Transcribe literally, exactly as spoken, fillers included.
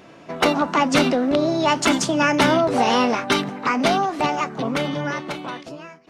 Tem roupa de dormir, a titina novela. A novela comigo uma pipoquinha.